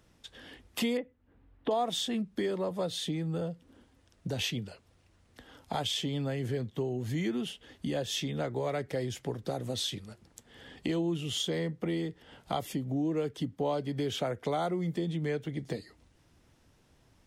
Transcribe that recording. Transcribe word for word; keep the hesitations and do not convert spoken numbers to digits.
que torcem pela vacina da China. A China inventou o vírus e a China agora quer exportar vacina. Eu uso sempre a figura que pode deixar claro o entendimento que tenho.